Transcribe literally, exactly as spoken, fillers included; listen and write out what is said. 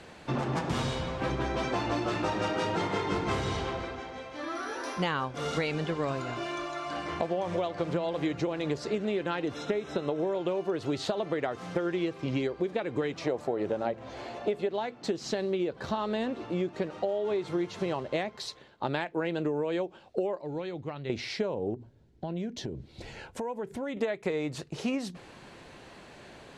Now, Raymond Arroyo. A warm welcome to all of you joining us in the United States and the world over as we celebrate our thirtieth year. We've got a great show for you tonight. If you'd like to send me a comment, you can always reach me on X. I'm at Raymond Arroyo, or Arroyo Grande Show on YouTube. For over three decades, he's